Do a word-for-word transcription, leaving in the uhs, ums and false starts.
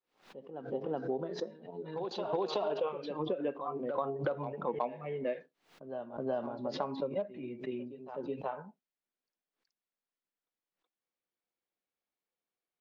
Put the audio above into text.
Đấy, tức là đấy, tức là bố mẹ sẽ hỗ trợ hỗ trợ cho sẽ hỗ trợ cho con để con đâm những cầu bóng bay đấy. Bây giờ mà bây giờ mà mà xong sớm nhất thì thì sẽ chiến thắng.